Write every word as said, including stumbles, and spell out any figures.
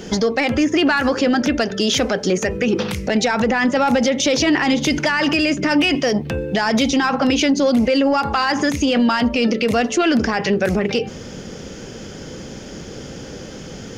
दोपहर तीसरी बार मुख्यमंत्री पद की शपथ ले सकते हैं। पंजाब विधानसभा बजट सेशन अनिश्चितकाल के लिए स्थगित। राज्य चुनाव कमीशन शोध बिल हुआ पास। सीएम मान केंद्र के वर्चुअल उद्घाटन पर भड़के।